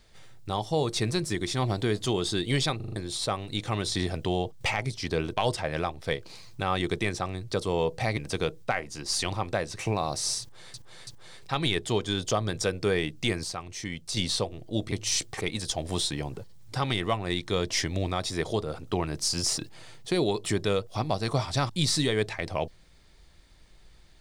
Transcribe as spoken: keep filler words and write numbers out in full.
然后前阵子有个新创团队做的是，因为像电商 e-commerce 其实很多 package 的包材的浪费，那有个电商叫做 Packaging 的这个袋子，使用他们袋子 Plus， 他们也做就是专门针对电商去寄送物品可以一直重复使用的。他们也让了一个曲目，那其实也获得很多人的支持，所以我觉得环保这一块好像意识越来越抬头。